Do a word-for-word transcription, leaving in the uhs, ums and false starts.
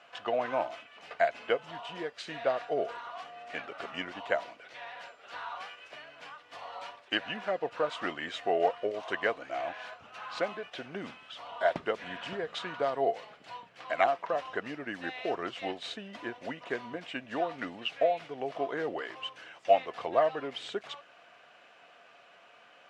going on at W G X C dot org in the community calendar. If you have a press release for All Together Now, send it to news at W G X C dot org, and our crack community reporters will see if we can mention your news on the local airwaves on the collaborative six